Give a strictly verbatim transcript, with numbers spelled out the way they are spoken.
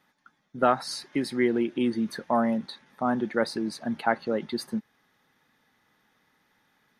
Thus is really easy to orient, find addresses and calculate distances.